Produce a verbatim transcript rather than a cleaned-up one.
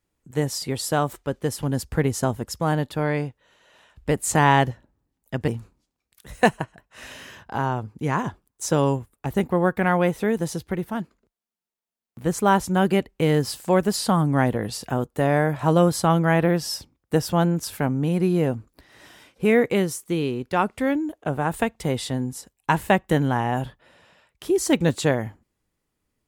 this yourself, but this one is pretty self-explanatory. A bit sad. A bit. um, yeah. So I think we're working our way through. This is pretty fun. This last nugget is for the songwriters out there. Hello, songwriters. This one's from me to you. Here is the Doctrine of Affectations, Affectenlære, key signature.